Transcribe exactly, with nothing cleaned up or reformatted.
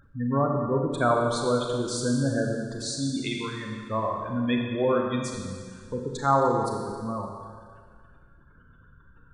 Nimrod can build a tower so as to ascend to heaven to see Abraham and God, and then make war against him, but the tower was overthrown.